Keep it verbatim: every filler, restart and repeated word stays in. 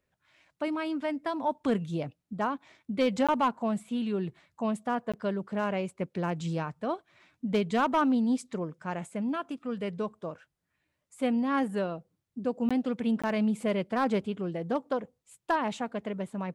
Păi mai inventăm o pârghie, da? Degeaba Consiliul constată că lucrarea este plagiată, degeaba ministrul care a semnat titlul de doctor semnează documentul prin care mi se retrage titlul de doctor, stai așa că trebuie să mai